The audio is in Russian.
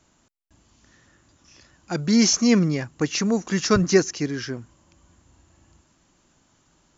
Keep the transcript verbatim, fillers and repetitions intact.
объясни мне почему включен детский режим